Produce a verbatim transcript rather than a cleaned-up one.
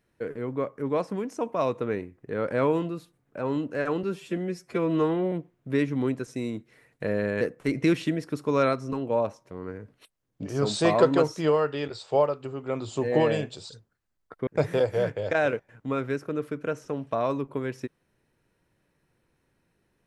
Eu, eu, go- eu gosto muito de São Paulo também. É, é um dos, é um, é um dos times que eu não vejo muito assim. É, tem, tem os times que os colorados não gostam, né? De Eu São sei qual Paulo, que é o mas pior deles, fora do Rio Grande do Sul, é, Corinthians. cara, uma vez quando eu fui pra São Paulo, conversei